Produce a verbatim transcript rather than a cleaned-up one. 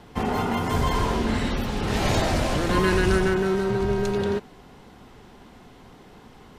No, no, no, no, no, no, no, no, no, no, no.